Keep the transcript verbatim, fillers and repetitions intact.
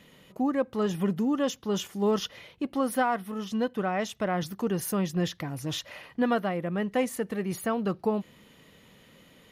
Cura pelas verduras, pelas flores e pelas árvores naturais para as decorações nas casas. Na Madeira, mantém-se a tradição da compra